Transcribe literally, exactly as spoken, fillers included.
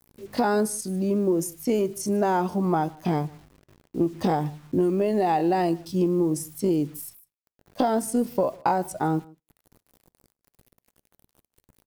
Kansụl Imo Steeti na-ahụ maka nka na omenala nke Imo State, Council for Arts and